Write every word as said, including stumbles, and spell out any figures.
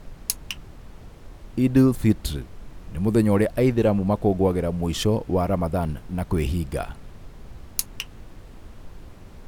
Idul Fitr ni muthenya uria aithiramu makungwagira mwisho wa Ramadhan na kwihinga.